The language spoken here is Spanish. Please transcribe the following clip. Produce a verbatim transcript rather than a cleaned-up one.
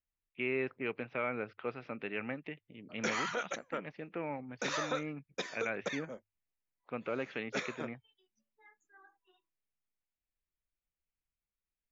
qué es que yo pensaba en las cosas anteriormente y, y me gusta bastante, me siento, me siento muy agradecido con toda la experiencia que tenía.